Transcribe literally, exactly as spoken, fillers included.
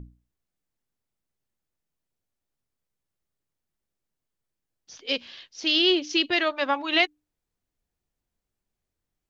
Sí, sí, sí, pero me va muy lento.